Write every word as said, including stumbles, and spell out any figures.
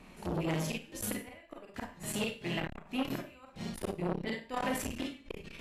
Con el así proceder, colocamos siempre la parte inferior sobre un plato recipiente